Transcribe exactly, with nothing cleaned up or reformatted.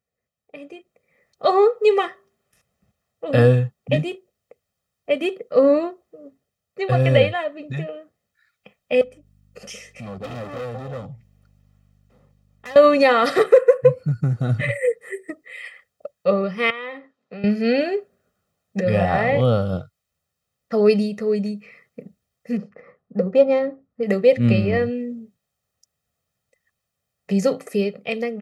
Edit. Ừ, nhưng mà ừ, Edit. edit, edit, ừ, ừm, nhưng mà cái đấy là bình Edit. thường. Edit. Ngồi cả ngày chơi edit không? Ừ nhỉ? Ừ ha, ừm hứm. Được Gà đấy. quá à. Thôi đi, thôi đi. Đố biết nhá, thì đố biết cái, Ừm. ưm ví dụ phía em đang